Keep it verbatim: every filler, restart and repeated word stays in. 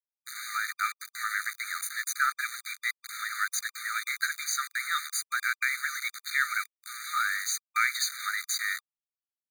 something else, but I really didn't care what it was. I just wanted to